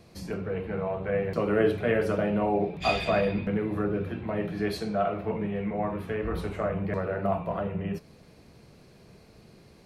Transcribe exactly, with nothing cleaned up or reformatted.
Still breaking it all day. So there is players that I know I'll try and maneuver the, my position that'll put me in more of a favour, so try and get where they're not behind me.